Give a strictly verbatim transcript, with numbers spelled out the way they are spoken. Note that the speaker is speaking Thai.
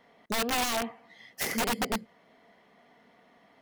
ยิ้มอะไร